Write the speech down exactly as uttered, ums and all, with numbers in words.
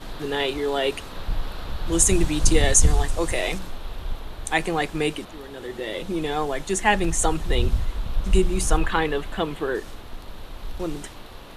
the night, you're like listening to B T S, and you're like, okay, I can like make it through another day, you know, like just having something to give you some kind of comfort when